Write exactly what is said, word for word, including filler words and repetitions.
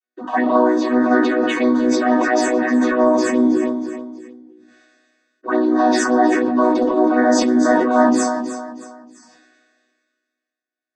I always remember to introduce my testing controls. When you have selected multiple persons at once,